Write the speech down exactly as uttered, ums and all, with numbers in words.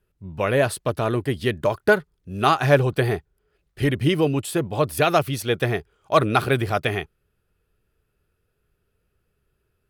بڑے اسپتالوں کے یہ ڈاکٹر نااہل ہوتے ہیں، پھر بھی وہ مجھ سے بہت زیادہ فیس لیتے ہیں اور نخرے دکھاتے ہیں۔